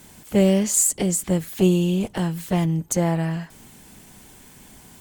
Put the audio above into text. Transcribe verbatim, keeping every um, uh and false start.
This is the V of Vendetta.